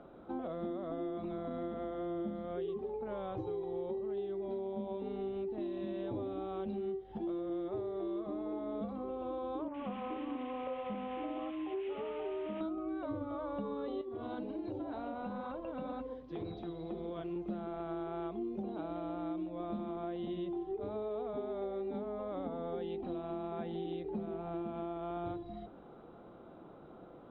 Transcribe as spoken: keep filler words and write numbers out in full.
พระสุริวงศ์เทวันเอ๋ยหันษาจึงชวนสามสามวัยเอ๋ยใครใคร